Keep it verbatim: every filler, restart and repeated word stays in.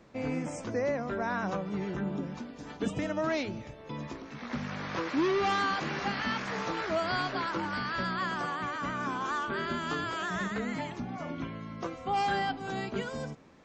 Stay around you. Christina Marie. You are the apple of my eye. Forever you